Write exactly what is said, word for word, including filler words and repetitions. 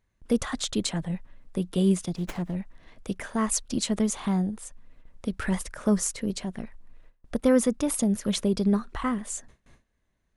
They touched each other. They gazed at each other. They clasped each other's hands. They pressed close to each other. But there was a distance which they did not pass.